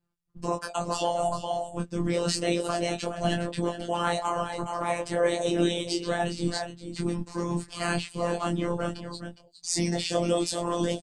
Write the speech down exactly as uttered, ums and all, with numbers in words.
Book a call with the Real Estate Financial Planner to apply our proprietary eighty-eight strategies to improve cash flow on your rentals. See the show notes or link.